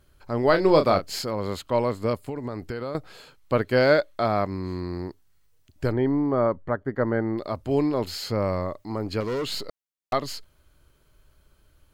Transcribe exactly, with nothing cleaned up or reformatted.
Enguany novetats a les escoles de Formentera perquè um, tenim uh, pràcticament a punt els uh, menjadors.